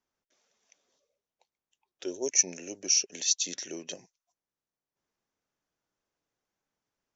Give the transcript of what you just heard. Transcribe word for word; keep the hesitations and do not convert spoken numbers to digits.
ты очень любишь льстить людям